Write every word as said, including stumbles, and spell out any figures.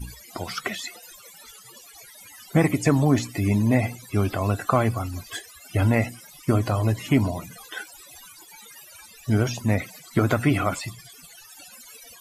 poskesi. Merkitse muistiin ne, joita olet kaivannut, ja ne, joita olet himoinut. Myös ne, joita vihasit.